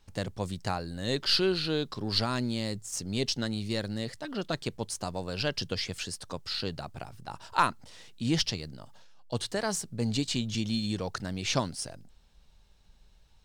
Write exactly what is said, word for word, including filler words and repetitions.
powitalny, krzyżyk, różaniec, miecz na niewiernych, także takie podstawowe rzeczy, to się wszystko przyda, prawda? A, i jeszcze jedno. Od teraz będziecie dzielili rok na miesiące.